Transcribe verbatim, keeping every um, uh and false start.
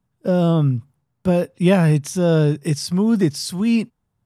Um, but yeah, it's uh, it's smooth, it's sweet.